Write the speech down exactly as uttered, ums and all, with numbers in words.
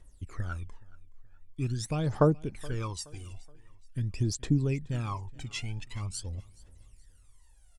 he cried. "It is thy heart that fails thee, and 'tis too late now to change counsel."